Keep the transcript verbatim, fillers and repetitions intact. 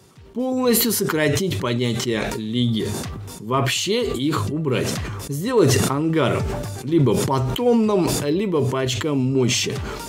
Полностью сократить понятие лиги. Вообще их убрать. Сделать ангар либо по тоннам, либо по очкам мощи.